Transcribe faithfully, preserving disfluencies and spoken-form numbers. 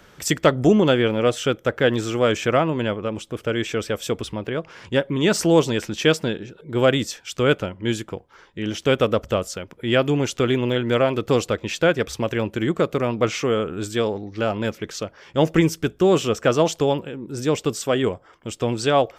к тик-так-буму, наверное, раз уж это такая незаживающая рана у меня, потому что, повторю еще раз, я все посмотрел. Я, мне сложно, если честно, говорить, что это мюзикл или что это адаптация. Я думаю, что Лин-Мануэль Миранда тоже так не считает. Я посмотрел интервью, которое он большое сделал для Netflix, и он, в принципе, тоже сказал, что он сделал что-то свое, потому что он взял